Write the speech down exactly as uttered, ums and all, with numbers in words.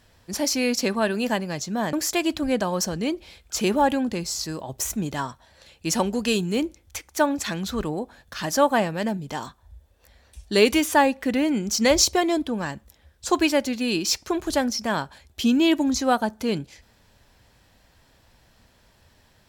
사실 재활용이 가능하지만 쓰레기통에 넣어서는 재활용될 수 없습니다. 전국에 있는 특정 장소로 가져가야만 합니다. 레드사이클은 지난 십여 년 동안 소비자들이 식품 포장지나 비닐봉지와 같은